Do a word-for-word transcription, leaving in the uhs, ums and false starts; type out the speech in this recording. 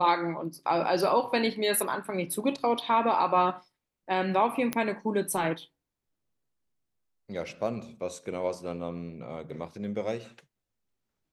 fragen. Und, also auch wenn ich mir das am Anfang nicht zugetraut habe, aber ähm, war auf jeden Fall eine coole Zeit. Ja, spannend. Was genau hast du dann, dann äh, gemacht in dem Bereich?